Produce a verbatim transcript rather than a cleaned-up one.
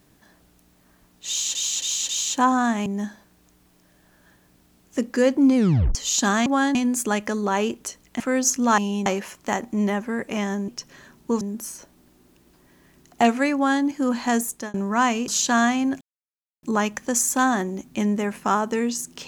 Shine. The good news shines like a light and offers life that never ends. Everyone who has done right shine like the sun in their Father's kingdom.